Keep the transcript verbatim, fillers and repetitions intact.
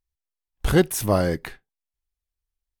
Pritzwalk